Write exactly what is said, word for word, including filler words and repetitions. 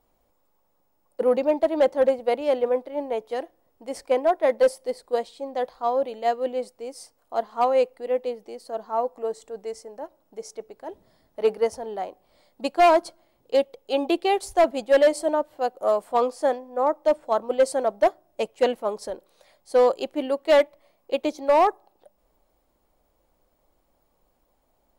rudimentary method is very elementary in nature. This cannot address this question that how reliable is this or how accurate is this or how close to this in the this typical regression line, because it indicates the visualization of uh, function, not the formulation of the actual function. So, if you look at it, is not